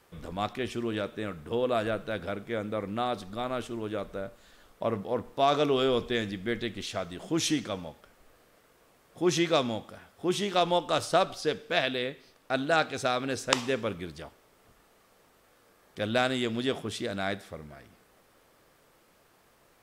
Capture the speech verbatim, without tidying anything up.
धमाके शुरू हो जाते हैं, ढोल आ जाता है घर के अंदर, नाच गाना शुरू हो जाता है और और पागल हुए होते हैं जी बेटे की शादी। खुशी का मौका, खुशी का मौका है, खुशी का मौका। सबसे पहले अल्लाह के सामने सजदे पर गिर जाओ कि अल्लाह ने ये मुझे खुशी अनायत फरमाई।